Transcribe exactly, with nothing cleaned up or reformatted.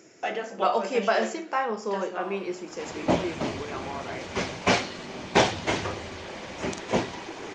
but okay but at the same time also I mean it's recess week usually you can go down more right